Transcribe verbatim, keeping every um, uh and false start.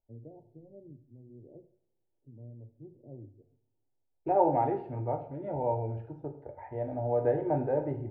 وده احيانا ما بيبقاش مطلوب قوي يعني. لا هو معلش ما تزعلش مني، هو هو مش قصة أحيانا، هو دايما ده بيه